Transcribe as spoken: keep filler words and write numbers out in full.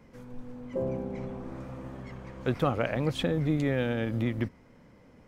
Het waren Engelsen die, die, die